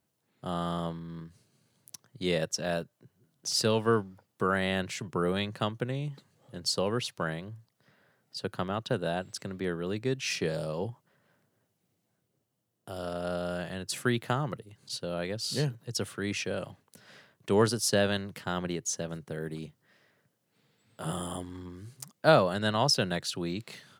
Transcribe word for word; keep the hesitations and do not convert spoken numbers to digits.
Um, yeah, it's at Silver Branch Brewing Company in Silver Spring. So come out to that. It's going to be a really good show. Uh, and it's free comedy. So I guess yeah. it's a free show. Doors at seven, comedy at seven thirty. Um, oh, and then also next week,